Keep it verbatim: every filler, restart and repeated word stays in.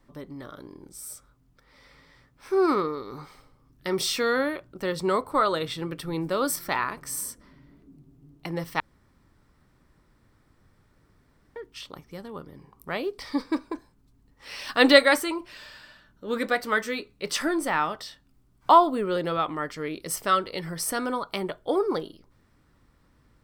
But nuns. Hmm. I'm sure there's no correlation between those facts and the fact church like the other women, right? I'm digressing. We'll get back to Marjorie. It turns out all we really know about Marjorie is found in her seminal and only